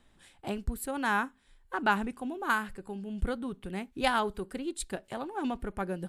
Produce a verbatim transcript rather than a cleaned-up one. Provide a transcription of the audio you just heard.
é impulsionar a Barbie como marca, como um produto, né? E a autocrítica, ela não é uma propaganda